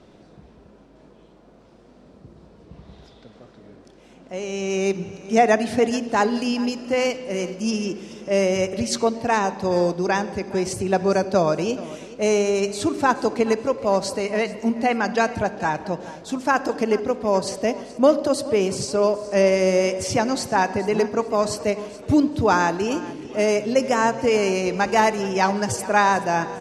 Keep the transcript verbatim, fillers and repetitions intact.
Eh, era riferita al limite eh, di, eh, riscontrato durante questi laboratori eh, sul fatto che le proposte, eh, un tema già trattato, sul fatto che le proposte molto spesso eh, siano state delle proposte puntuali eh, legate magari a una strada